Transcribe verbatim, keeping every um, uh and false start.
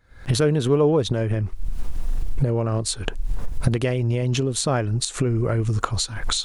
His owners will always know him." No one answered, and again the angel of silence flew over the Cossacks.